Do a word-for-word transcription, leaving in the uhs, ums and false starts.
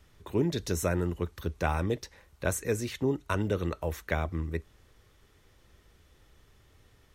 gründete seinen Rücktritt damit, dass er sich nun anderen Aufgaben widmete.